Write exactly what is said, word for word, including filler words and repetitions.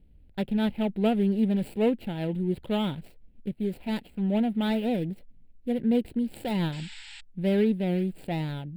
I cannot help loving even a slow child who is cross, if he is hatched from one of my eggs, yet it makes me sad, very, very sad.